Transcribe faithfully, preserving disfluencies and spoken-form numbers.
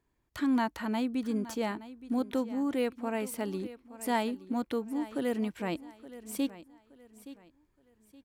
थांना थानाय बिदिन्थिआ मत'बु रे फरायसालि, जाय मत'बु फोलेरनिफ्राय।